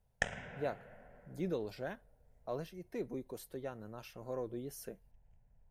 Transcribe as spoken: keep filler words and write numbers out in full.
— Як? Дідо лже? Але ж і ти, вуйко Стояне, нашого роду єси.